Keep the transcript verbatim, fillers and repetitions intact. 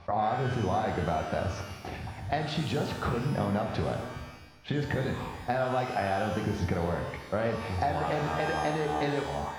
what does he like about this? And she just couldn't own up to it. She just couldn't. And I'm like, I, I don't think this is gonna work, right? And, wow. and, and, and, it, and it,